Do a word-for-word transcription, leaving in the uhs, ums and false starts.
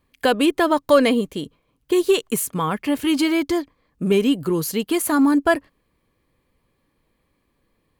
کبھی توقع نہیں تھی کہ یہ اسمارٹ ریفریجریٹر میری گروسری کے سامان پر